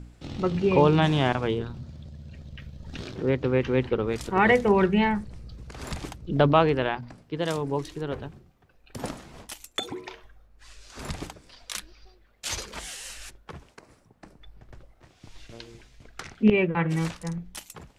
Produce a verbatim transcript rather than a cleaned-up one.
बग्गी खोलना नहीं आया भैया। वेट वेट वेट करो वेट करो। सारे तोड़ दिया। डब्बा किधर है? किधर है वो बॉक्स? किधर होता है? ये घर में होता है।